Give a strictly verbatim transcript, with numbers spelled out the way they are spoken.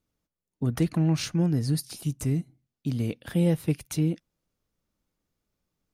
Au déclenchement des hostilités, il est réaffecté.